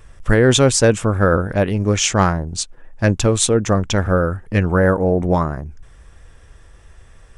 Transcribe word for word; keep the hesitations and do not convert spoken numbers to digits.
Prayers are said for her at English shrines, and toasts are drunk to her in rare old wine.